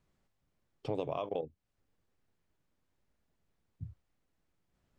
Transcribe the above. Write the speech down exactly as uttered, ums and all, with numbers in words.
정답 악어.